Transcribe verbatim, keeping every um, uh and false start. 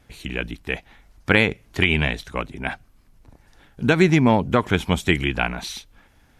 hiljadite, pre trinaest godina. Da vidimo dokle smo stigli danas.